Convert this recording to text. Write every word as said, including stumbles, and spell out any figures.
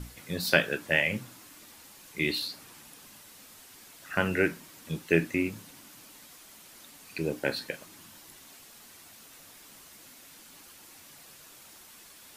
inside the tank is one hundred thirty kilopascal.